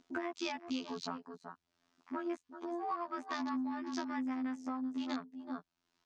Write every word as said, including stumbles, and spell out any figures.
बाँचिएको छ। म यस्तो अवस्थामा मञ्चमा जान सक्दिनँ।